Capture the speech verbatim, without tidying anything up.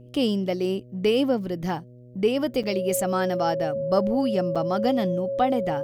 ಆಕೆಯಿಂದಲೇ ದೇವವೃಧ ದೇವತೆಗಳಿಗೆ ಸಮಾನವಾದ ಬಭು ಎಂಬ ಮಗನನ್ನು ಪಡೆದ.